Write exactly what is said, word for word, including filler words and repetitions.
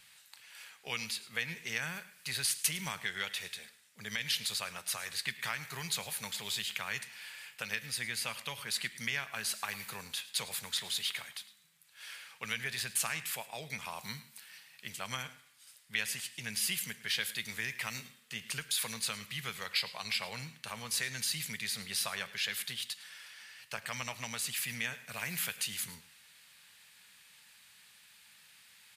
Und wenn er dieses Thema gehört hätte und die Menschen zu seiner Zeit, es gibt keinen Grund zur Hoffnungslosigkeit, dann hätten sie gesagt, doch, es gibt mehr als einen Grund zur Hoffnungslosigkeit. Und wenn wir diese Zeit vor Augen haben, in Klammer, wer sich intensiv mit beschäftigen will, kann die Clips von unserem Bibelworkshop anschauen. Da haben wir uns sehr intensiv mit diesem Jesaja beschäftigt. Da kann man auch nochmal sich viel mehr rein vertiefen.